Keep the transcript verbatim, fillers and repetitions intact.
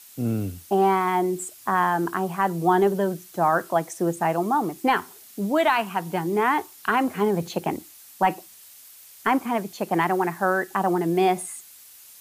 Mm. And um, I had one of those dark, like suicidal moments. Now, would I have done that? I'm kind of a chicken. Like, I'm kind of a chicken. I don't want to hurt. I don't want to miss.